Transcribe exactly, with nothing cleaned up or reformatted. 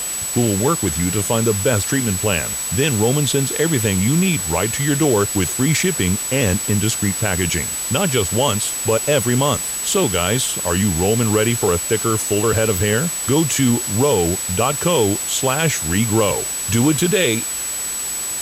who will work with you to find the best treatment plan. Then Roman sends everything you need right to your door with free shipping and indiscreet packaging. Not just once, but every month. So guys, are you Roman ready for a thicker, fuller head of hair? Go to ro dot co slash regrow. Do it today